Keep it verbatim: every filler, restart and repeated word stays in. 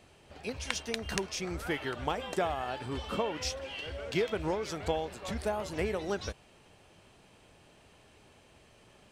Interesting coaching figure, Mike Dodd, who coached Gibb and Rosenthal at the two thousand eight Olympics.